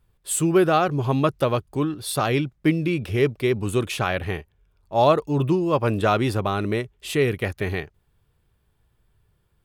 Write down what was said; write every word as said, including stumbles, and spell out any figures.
صوبیدار محمد توکل سائل پنڈی گھیب کے بزرگ شاعر ہیں اور اردو و پنجابی زبان میں شعر کہتے ہیں.